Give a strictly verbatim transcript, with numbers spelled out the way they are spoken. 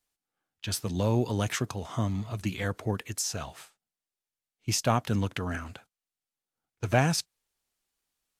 just the low electrical hum of the airport itself. He stopped and looked around. The vast